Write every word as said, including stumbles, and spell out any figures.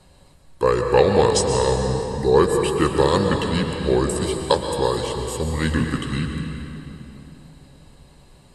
Bei Baumaßnahmen läuft der Bahnbetrieb häufig abweichend vom Regelbetrieb.